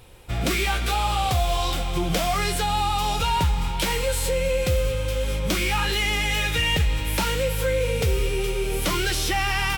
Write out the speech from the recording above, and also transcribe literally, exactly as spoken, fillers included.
We are gold, the war is over, can you see? We are living, finally free from the shadow.